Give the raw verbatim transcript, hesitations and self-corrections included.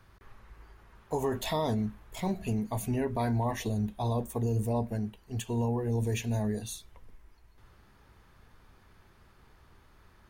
Over time, pumping of nearby marshland allowed for the development into lower elevation areas.